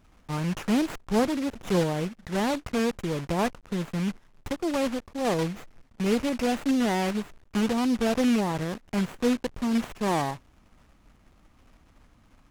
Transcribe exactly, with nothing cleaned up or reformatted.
John, transported with joy, dragged her to a dark prison, took away her clothes, made her dress in rags, feed on bread and water, and sleep upon straw.